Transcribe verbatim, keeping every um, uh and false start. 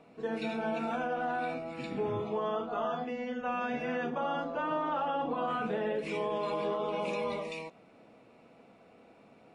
Gbogbo ọkàn mi láyé bàtà wà lẹ́jọ́.